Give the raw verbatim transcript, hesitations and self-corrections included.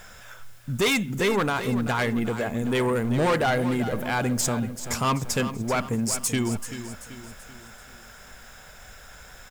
They they were not in dire need of that, and they were in more dire need of adding some competent weapons to